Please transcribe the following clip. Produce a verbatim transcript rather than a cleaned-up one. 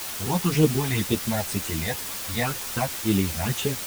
Вот уже более пятнадцати лет я, так или иначе,